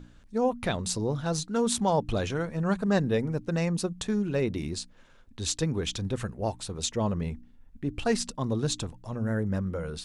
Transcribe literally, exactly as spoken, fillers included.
Your council has no small pleasure in recommending that the names of two ladies, distinguished in different walks of astronomy, be placed on the list of honorary members.